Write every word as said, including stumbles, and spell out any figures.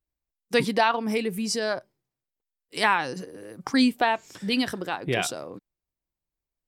dat je daarom hele vieze ja, prefab dingen gebruikt ja. of zo.